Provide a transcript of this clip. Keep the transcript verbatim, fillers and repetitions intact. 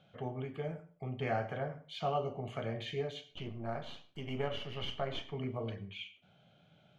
pública, un teatre, sala de conferències, gimnàs i diversos espais polivalents.